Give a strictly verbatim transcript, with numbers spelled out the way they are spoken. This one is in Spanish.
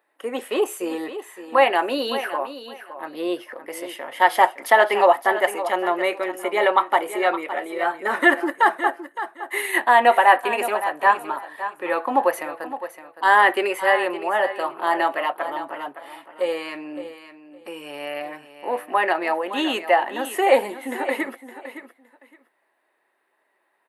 Qué difícil. Qué difícil. Bueno, a mi hijo. Bueno, a mi hijo. A mi hijo, qué sé yo. Ya, ya, ya lo tengo bastante acechándome. Con, sería lo más parecido a mi realidad, ¿no? Ah, no, pará, tiene que ser un fantasma. Pero, ¿cómo puede ser un fantasma? Ah, tiene que ser alguien muerto. Ah, no, pará, perdón, perdón. Eh, eh, uf, bueno, a mi abuelita. No sé.